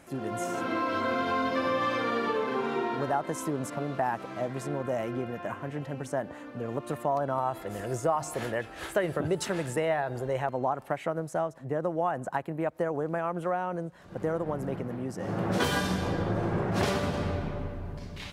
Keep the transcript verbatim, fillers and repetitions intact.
students. Without the students coming back every single day, giving it their one hundred ten percent, when their lips are falling off and they're exhausted and they're studying for midterm exams and they have a lot of pressure on themselves, they're the ones. I can be up there waving my arms around, and, but they're the ones making the music.